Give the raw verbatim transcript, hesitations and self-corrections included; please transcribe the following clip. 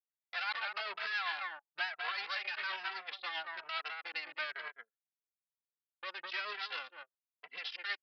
And I know now that Raising a Hallelujah song could not have fit in better. Brother Joseph, in his